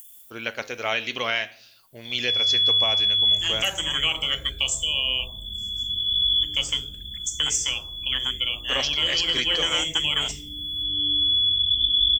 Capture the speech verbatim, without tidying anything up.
quello della cattedrale. Il libro è un milletrecento pagine comunque. Eh, infatti mi ricordo che piuttosto, piuttosto spesso come libro. Però è, è scritto...